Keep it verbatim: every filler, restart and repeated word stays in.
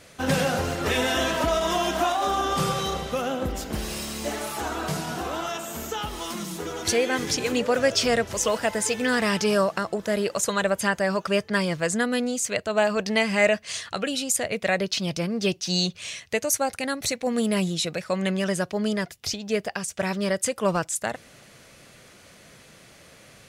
Přeji vám příjemný podvečer, posloucháte Signál rádio a úterý dvacátého osmého května je ve znamení Světového dne her a blíží se i tradičně Den dětí. Tyto svátky nám připomínají, že bychom neměli zapomínat třídit a správně recyklovat staré